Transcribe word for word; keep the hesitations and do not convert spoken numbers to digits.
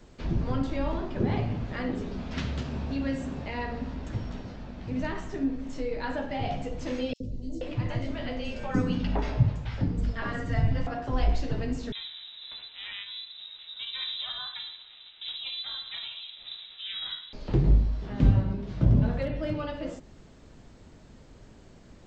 Montreal and Quebec, and he was um, he was asked to, to as a bet to make an instrument a day for a week, and um, this was a collection of instruments. Um, and I'm going to play one of his